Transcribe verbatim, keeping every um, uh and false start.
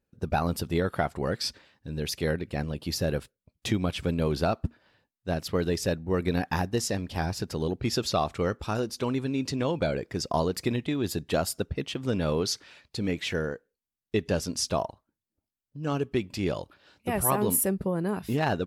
the balance of the aircraft works. And they're scared, again, like you said, of too much of a nose up. That's where they said, we're going to add this M C A S. It's a little piece of software. Pilots don't even need to know about it because all it's going to do is adjust the pitch of the nose to make sure it doesn't stall. Not a big deal. The yeah, problem, sounds simple enough. Yeah, the,